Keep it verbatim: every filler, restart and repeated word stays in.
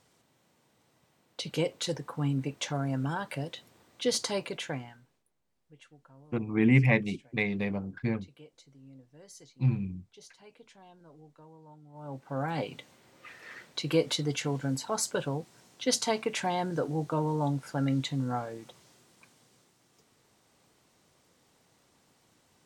To get to the Queen Victoria Market, just take a tram, which will go จน along วิลลี่แพ Oxford นิค ใน Street. ในบางเครื่อง To get to the university, อืม just take a tram that will go along Royal Parade. To get to the Children's Hospital, just take a tram that will go along Flemington Road.